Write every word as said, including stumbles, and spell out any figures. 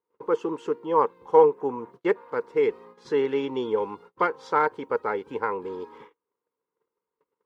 ประชุมสุดยอดของกลุ่มเจ็ดประเทศเสรีนิยมประชาธิปไตยที่ห่างมี